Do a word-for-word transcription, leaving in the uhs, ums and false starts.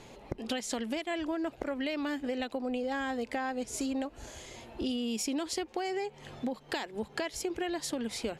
resolver algunos problemas de la comunidad, de cada vecino, y si no se puede, buscar, buscar siempre la solución.